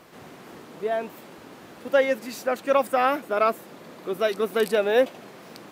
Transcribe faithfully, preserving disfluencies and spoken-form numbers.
Więc tutaj jest gdzieś nasz kierowca, zaraz go, go znajdziemy.